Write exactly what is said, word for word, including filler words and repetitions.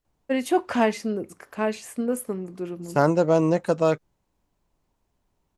Böyle çok karşında, karşısındasın bu durumun. Sen de ben ne kadar